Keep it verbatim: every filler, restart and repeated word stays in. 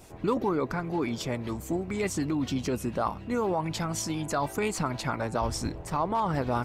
如果有看过以前鲁夫 V S 陆基就知道，六王枪是一招非常强的招式。草帽还把